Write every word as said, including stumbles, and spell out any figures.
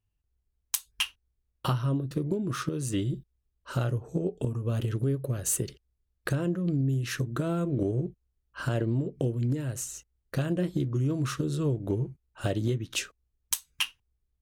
Aha mutwe gw'omushozi hariho orubaare rwekwatsire kandi omu maisho gagwo harimu obunyaatsi kandi ahaiguru y'omushozi ogwo hariyo ebicu.